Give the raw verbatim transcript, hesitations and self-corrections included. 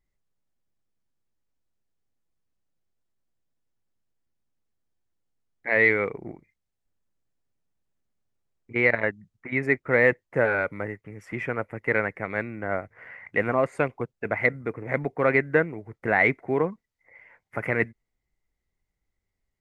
ايوه. هي دي ذكريات آه، ما تتنسيش. انا فاكر انا كمان آه، لان انا اصلا كنت بحب كنت بحب الكوره جدا وكنت لعيب كوره. فكانت